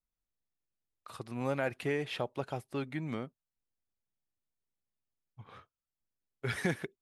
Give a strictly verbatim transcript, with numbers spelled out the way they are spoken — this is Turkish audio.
Kadınların erkeğe şaplak attığı gün mü?